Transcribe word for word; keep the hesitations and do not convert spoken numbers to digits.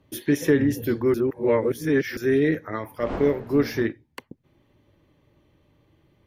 Le spécialiste Gozo pourra refuser un frappeur gaucher.